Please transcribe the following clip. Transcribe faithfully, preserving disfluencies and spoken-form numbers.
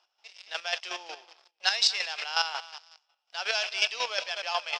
Number two, nine shin amla. Now we are D two, we are